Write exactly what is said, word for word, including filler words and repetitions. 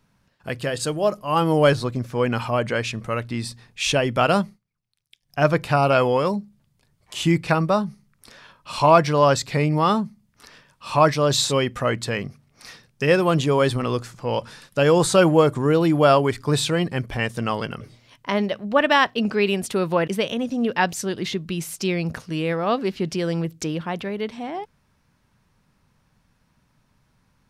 Okay, so what I'm always looking for in a hydration product is shea butter, avocado oil, cucumber, hydrolyzed quinoa, hydrolyzed soy protein. They're the ones you always want to look for. They also work really well with glycerin and panthenol in them. And what about ingredients to avoid? Is there anything you absolutely should be steering clear of if you're dealing with dehydrated hair?